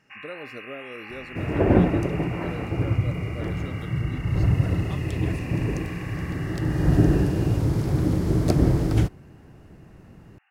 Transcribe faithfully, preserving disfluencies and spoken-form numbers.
Tramo cerrado desde hace más de un año para evitar la propagación del COVID diecinueve.